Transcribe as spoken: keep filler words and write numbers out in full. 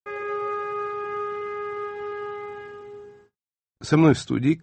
Со мной в студии